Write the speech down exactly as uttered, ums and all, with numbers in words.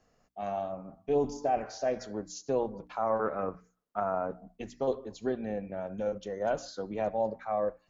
um, build static sites with still the power of uh, it's built. It's written in uh, Node.js, so we have all the power